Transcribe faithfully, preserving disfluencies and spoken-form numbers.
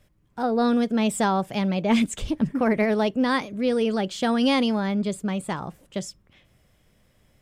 alone with myself and my dad's camcorder, like not really like showing anyone, just myself, just